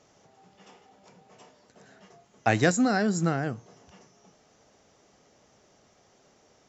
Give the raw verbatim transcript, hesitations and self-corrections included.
а я знаю знаю